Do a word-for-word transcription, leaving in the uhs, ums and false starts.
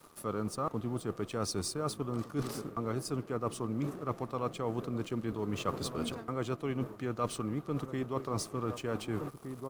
Ferența, contribuție pe C A S S, astfel încât angajații să nu pierdă absolut nimic raportat la ce au avut în decembrie două mii șaptesprezece. Angajatorii nu pierd absolut nimic pentru că ei doar transferă ceea ce